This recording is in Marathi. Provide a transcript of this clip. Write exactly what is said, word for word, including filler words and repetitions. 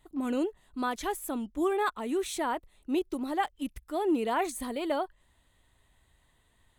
म्हणून माझ्या संपूर्ण आयुष्यात मी तुम्हाला इतकं निराश झालेलं